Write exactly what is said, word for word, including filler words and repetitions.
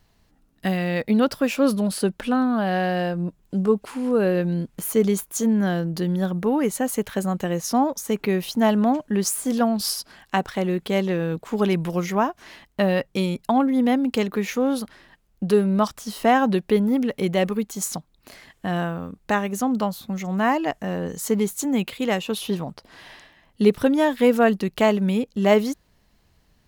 Heu, une autre chose dont se plaint, hem, beaucoup, hem, Célestine de Mirbeau et ça c'est très intéressant, c'est que finalement le silence après lequel, heu, courent les bourgeois, heu, est en lui-même quelque chose de mortifère, de pénible et d'abrutissant. Heu, par exemple dans son journal, heu, Célestine écrit la chose suivante: «Les premières révoltes calmées, la vie